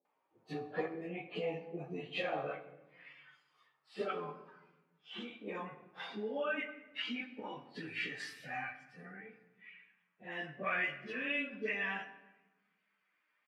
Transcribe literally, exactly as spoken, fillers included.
to communicate with each other. So he employed people to his factory, and by doing that,